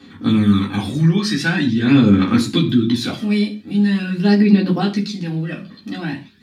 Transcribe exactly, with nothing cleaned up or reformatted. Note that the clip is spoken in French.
un, un rouleau, c'est ça? Il y a euh, un spot de, de surf. Oui, une vague, une droite qui déroule. Ouais.